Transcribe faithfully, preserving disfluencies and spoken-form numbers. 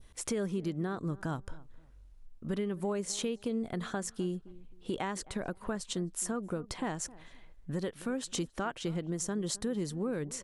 Still he did not look up, but in a voice shaken and husky, he asked her a question so grotesque that at first she thought she had misunderstood his words.